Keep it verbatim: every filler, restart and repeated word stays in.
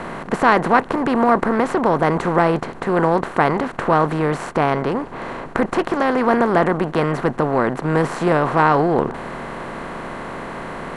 Besides, what can be more permissible than to write to an old friend of twelve years' standing, particularly when the letter begins with the words, Monsieur Raoul?